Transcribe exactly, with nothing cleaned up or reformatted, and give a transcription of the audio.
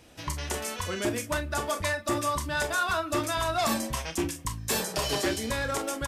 Hoy me di cuenta porque todos me han abandonado, porque el dinero no me